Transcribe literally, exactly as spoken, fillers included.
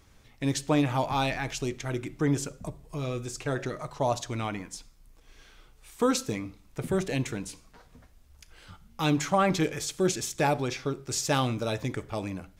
and explain how I actually try to get, bring this, up, uh, this character across to an audience. First thing, the first entrance, I'm trying to first establish her, the sound that I think of Paulina.